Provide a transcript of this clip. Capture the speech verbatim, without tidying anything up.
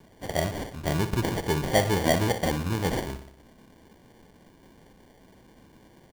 rentre dans notre système favorable à l'innovation.